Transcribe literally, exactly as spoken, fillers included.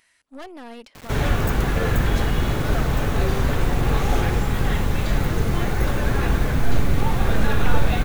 One night...